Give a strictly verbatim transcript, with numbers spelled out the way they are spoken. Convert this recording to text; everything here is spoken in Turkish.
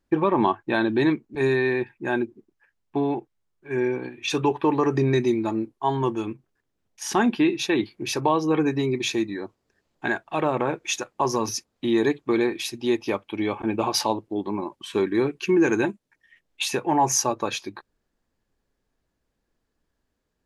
Bir var ama yani benim e, yani bu e, işte doktorları dinlediğimden anladığım sanki şey işte bazıları dediğin gibi şey diyor. Hani ara ara işte az az yiyerek böyle işte diyet yaptırıyor. Hani daha sağlıklı olduğunu söylüyor. Kimileri de işte on altı saat açlık,